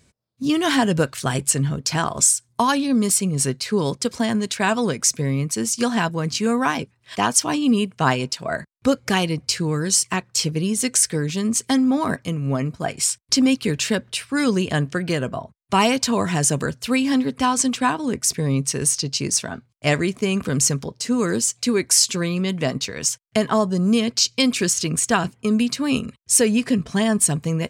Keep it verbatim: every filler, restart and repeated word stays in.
You know how to book flights and hotels. All you're missing is a tool to plan the travel experiences you'll have once you arrive. That's why you need Viator. Book guided tours, activities, excursions, and more in one place to make your trip truly unforgettable. Viator has over three hundred thousand travel experiences to choose from. Everything from simple tours to extreme adventures and all the niche, interesting stuff in between. So you can plan something that